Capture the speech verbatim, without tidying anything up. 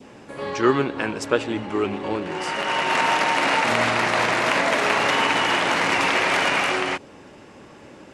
German and especially Berlin onions.